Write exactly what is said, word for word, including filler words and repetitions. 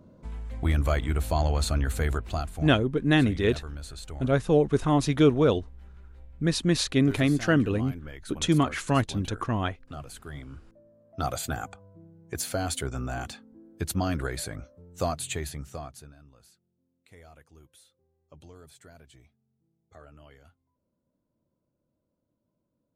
We invite you to follow us on your favourite platform. No, but Nanny so did, and I thought with hearty goodwill. Miss Miskin There's came trembling, but too much frightened to, to cry. Not a scream, not a snap. It's faster than that. It's mind racing, thoughts chasing thoughts in endless, chaotic loops, a blur of strategy, paranoia,